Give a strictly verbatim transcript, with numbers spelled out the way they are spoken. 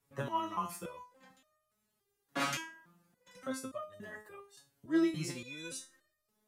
them on and off though. Press the button and there it goes. Really easy to use.